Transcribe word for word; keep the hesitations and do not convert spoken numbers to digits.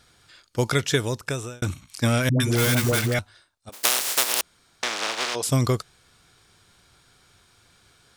Pokračuje v odkaze Andrew Enberga a som kok...